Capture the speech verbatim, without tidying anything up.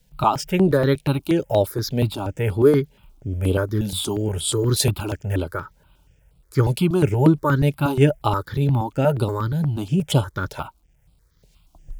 Casting director के office में जाते हुए मेरा दिल ज़ोर ज़ोर से धड़कने लगा, क्योंकि मैं रोल पाने का यह आखिरी मौका गँवाना नहीं चाहता था।